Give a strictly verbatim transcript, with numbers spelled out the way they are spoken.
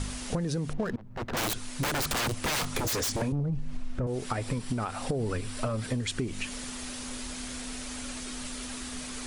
Point is important because what is called thought consists mainly, though I think not wholly, of inner speech.